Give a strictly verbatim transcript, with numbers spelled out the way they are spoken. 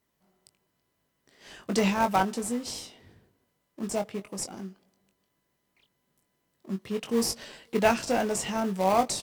Und der Herr wandte sich und sah Petrus an. Und Petrus gedachte an des Herrn Wort